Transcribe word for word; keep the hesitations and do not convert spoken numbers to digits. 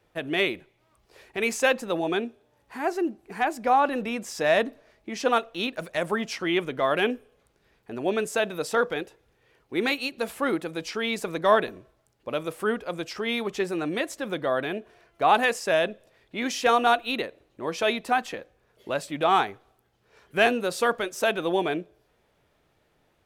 had made. And he said to the woman, Has, in, has God indeed said, you shall not eat of every tree of the garden? And the woman said to the serpent, We may eat the fruit of the trees of the garden, but of the fruit of the tree which is in the midst of the garden, God has said, You shall not eat it, nor shall you touch it, lest you die. Then the serpent said to the woman,